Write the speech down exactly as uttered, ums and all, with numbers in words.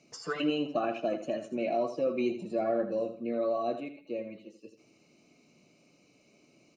Swinging flashlight test may also be desirable if neurologic damage is suspected.